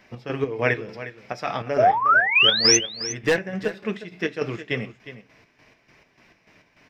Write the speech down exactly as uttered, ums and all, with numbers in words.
संसर्ग वाढेल असा अंदाज आहे. त्यामुळे विद्यार्थ्यांच्या सुरक्षिततेच्या दृष्टीने